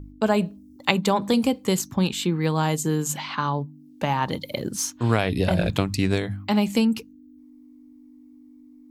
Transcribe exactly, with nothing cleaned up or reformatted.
But I I don't think at this point she realizes how bad it is. Right, yeah, and, I don't either. And I think